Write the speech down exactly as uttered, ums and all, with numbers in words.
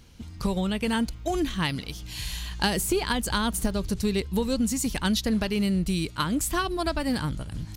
Corona genannt unheimlich. Sie als Arzt, Herr Doktor Thuili, wo würden Sie sich anstellen, bei denen, die Angst haben oder bei den anderen?